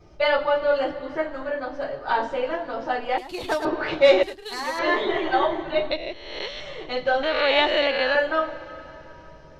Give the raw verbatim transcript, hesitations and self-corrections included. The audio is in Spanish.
Pero cuando les puse el nombre no sa a Ceylan no sabía que era mujer, yo Ah. pensé que era hombre. Entonces, pues, ella se le quedó el nom